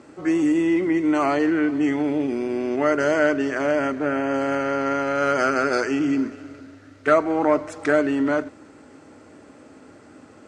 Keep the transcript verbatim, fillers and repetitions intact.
به من علم ولا لآبائهم كبرت كلمة